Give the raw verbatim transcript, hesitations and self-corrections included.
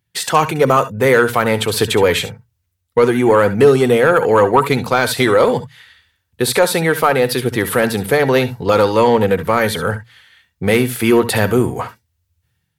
talking about their financial situation. Whether you are a millionaire or a working class hero, discussing your finances with your friends and family, let alone an advisor, may feel taboo.